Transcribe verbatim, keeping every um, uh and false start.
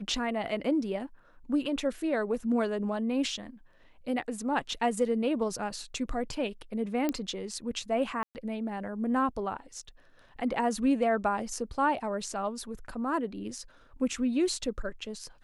China and India, we interfere with more than one nation, inasmuch as it enables us to partake in advantages which they had in a manner monopolized, and as we thereby supply ourselves with commodities which we used to purchase